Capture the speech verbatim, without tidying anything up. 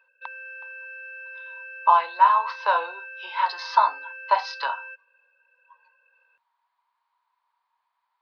By Lao Tzu he had a son, Vesta.